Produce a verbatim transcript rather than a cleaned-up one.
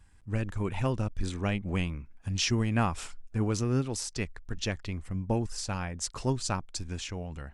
Redcoat held up his right wing, and sure enough, there was a little stick projecting from both sides close up to the shoulder.